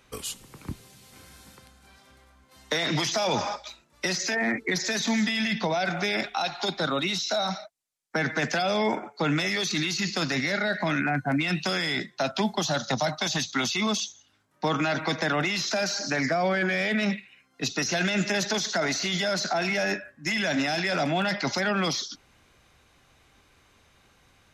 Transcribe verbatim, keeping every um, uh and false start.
Eh, Gustavo, este, este es un vil y cobarde acto terrorista perpetrado con medios ilícitos de guerra, con lanzamiento de tatucos, artefactos explosivos por narcoterroristas del G A O L N, especialmente estos cabecillas, alia Dylan y alia La Mona, que fueron los